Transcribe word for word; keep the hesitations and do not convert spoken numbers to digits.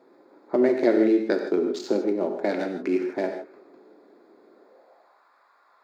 How many calorie does a serving of Kai Lan Beef have?